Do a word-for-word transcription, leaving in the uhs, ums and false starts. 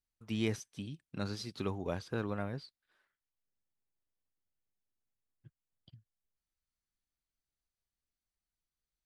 D S T, no sé si tú lo jugaste alguna vez.